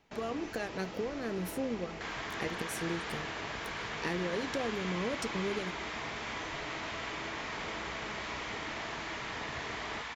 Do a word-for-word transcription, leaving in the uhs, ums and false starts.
Alipoamka na kuona amefungwa, alikasirika. Aliwaita wanyama wote pamoja na